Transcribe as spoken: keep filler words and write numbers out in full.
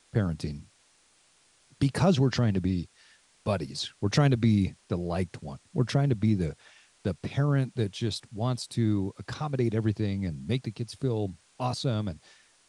parenting because we're trying to be buddies. We're trying to be the liked one. We're trying to be the, the parent that just wants to accommodate everything and make the kids feel awesome. And